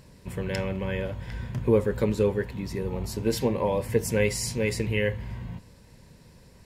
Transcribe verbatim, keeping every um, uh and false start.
from now, and my uh, whoever comes over could use the other one. So this one all fits nice, nice in here.